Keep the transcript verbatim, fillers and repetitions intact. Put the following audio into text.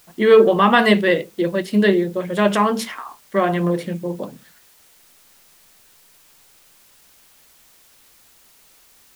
因为我妈妈那辈也会听的一个歌手叫张强，不知道你有没有听说过？